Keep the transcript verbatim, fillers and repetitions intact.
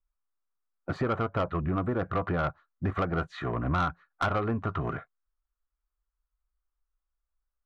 Si era trattato di una vera e propria deflagrazione, ma a rallentatore.